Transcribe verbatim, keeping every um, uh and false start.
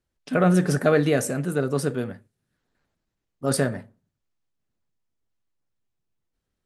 Claro, antes de que se acabe el día, o sea, antes de las doce p m. doce a m.